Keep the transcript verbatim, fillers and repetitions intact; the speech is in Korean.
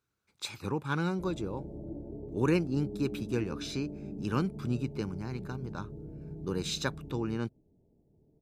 제대로 반응한 거죠. 오랜 인기의 비결 역시 이런 분위기 때문이 아닐까 합니다. 노래 시작부터 울리는